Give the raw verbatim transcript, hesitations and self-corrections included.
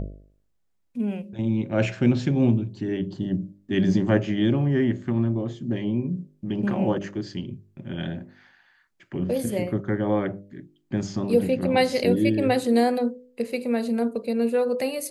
Hum. Em- acho que foi no segundo que, que eles invadiram e aí foi um negócio bem, bem Hum. caótico, assim. É, tipo, você Pois fica é. com aquela pensando E o eu que que fico vai imagi- eu fico acontecer. imaginando, eu fico imaginando, porque no jogo tem esse